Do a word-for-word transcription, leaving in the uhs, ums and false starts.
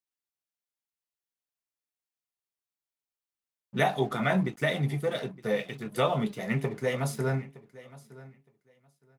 لا وكمان بتلاقي ان في فرق ات- اتظلمت، يعني انت بتلاقي مثلا